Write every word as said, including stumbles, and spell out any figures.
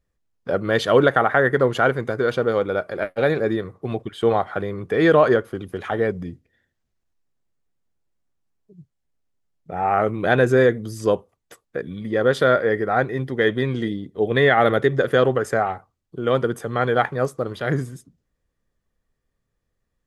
طب ماشي، اقول لك على حاجه كده ومش عارف انت هتبقى شبه ولا لا. الاغاني القديمه، ام كلثوم، عبد الحليم، انت ايه رايك في في الحاجات دي؟ عم- انا زيك بالظبط. يا باشا يا جدعان، انتوا جايبين لي اغنيه على ما تبدا فيها ربع ساعه، اللي هو انت بتسمعني لحني اصلا، مش عايز.